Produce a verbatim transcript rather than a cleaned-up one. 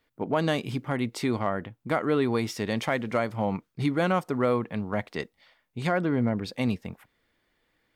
But one night he partied too hard, got really wasted, and tried to drive home. He ran off the road and wrecked it. He hardly remembers anything.